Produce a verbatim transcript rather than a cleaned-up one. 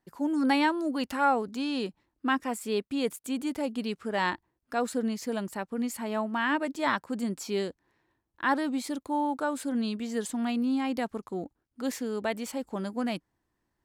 बेखौ नुनाया मुगैथाव दि माखासे पि.एइच.डि. दिथागिरिफोरा गावसोरनि सोलोंसाफोरनि सायाव माबायदि आखु दिन्थियो आरो बिसोरखौ गावसोरनि बिजिरसंनायनि आयदाफोरखौ गोसो बायदि सायख'नो गनायथि होयो।